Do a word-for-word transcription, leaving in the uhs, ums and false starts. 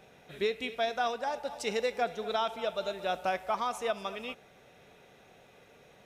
बेटी पैदा हो जाए तो चेहरे का जुग्राफिया बदल जाता है, कहाँ से अब मंगनी